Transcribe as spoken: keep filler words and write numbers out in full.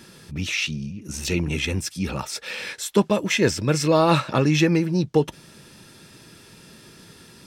Vyšší, zřejmě ženský hlas. Stopa už je zmrzlá a liže mi v ní pod...